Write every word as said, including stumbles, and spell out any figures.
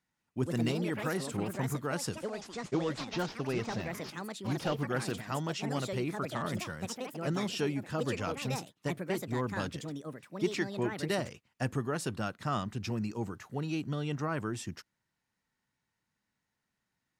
With, With the, the Name Your Price tool from Progressive. It works just, it works just the way it sounds. You, you tell Progressive how much you want to pay for car insurance, and they'll show you coverage options that fit your budget. Get your quote today at Progressive dot com to join the over twenty-eight million drivers who...